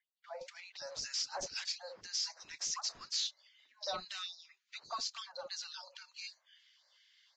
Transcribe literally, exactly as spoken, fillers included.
twenty times this. As actually this in the next six months. And uh, because content is a long-term game,